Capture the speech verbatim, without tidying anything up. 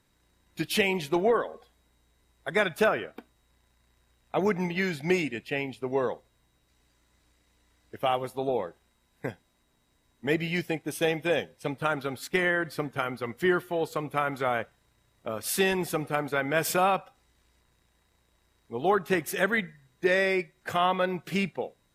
to change the world. I got to tell you, I wouldn't use me to change the world if I was the Lord. Maybe you think the same thing. Sometimes I'm scared, sometimes I'm fearful, sometimes I uh, sin, sometimes I mess up. The Lord takes everyday, common people